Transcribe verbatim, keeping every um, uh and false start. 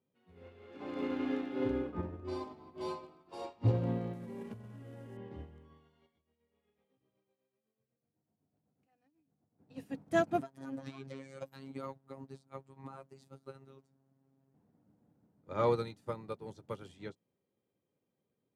Je vertelt me wat er aan de hand is. Aan jouw kant is automatisch vergrendeld. We houden er niet van dat onze passagiers